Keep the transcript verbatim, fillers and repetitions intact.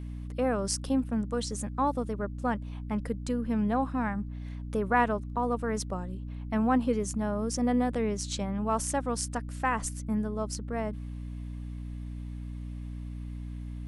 The arrows came from the bushes, and although they were blunt and could do him no harm, they rattled all over his body, and one hit his nose and another his chin, while several stuck fast in the loaves of bread.